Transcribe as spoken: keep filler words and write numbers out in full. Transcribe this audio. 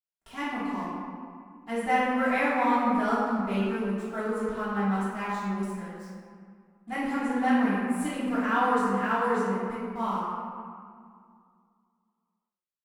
Chemical, as that we were ere long enveloped in vapor which froze upon my mustache and whiskers. Then comes a memory, sitting for hours and hours in a thick fog.